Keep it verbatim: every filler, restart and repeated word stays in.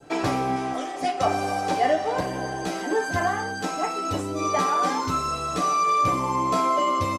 어쨌건 여러분 많은 사랑 부탁드리겠습니다.